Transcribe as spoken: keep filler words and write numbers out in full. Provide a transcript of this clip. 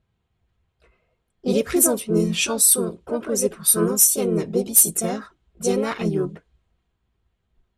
Il y présente une chanson composée pour son ancienne baby-sitter, Diana Ayoub.